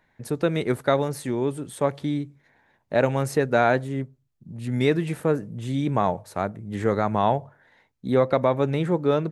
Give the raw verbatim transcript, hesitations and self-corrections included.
Isso eu também, eu ficava ansioso, só que era uma ansiedade de medo de, faz... de ir mal, sabe? De jogar mal. E eu acabava nem jogando